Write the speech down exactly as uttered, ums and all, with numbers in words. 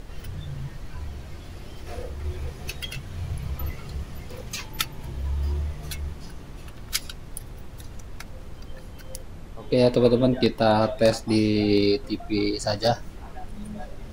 Oke ya teman-teman, kita tes di T V saja.